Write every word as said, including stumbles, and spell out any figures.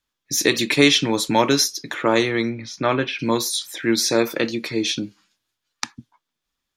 His education was modest, acquiring his knowledge most through self-education.